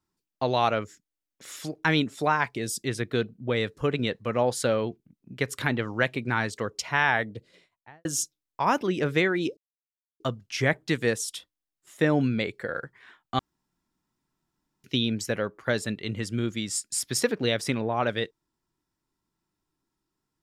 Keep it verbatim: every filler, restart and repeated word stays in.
a lot of, fl- I mean, flack is is a good way of putting it, but also gets kind of recognized or tagged as oddly a very objectivist filmmaker. Um, themes that are present in his movies specifically, I've seen a lot of it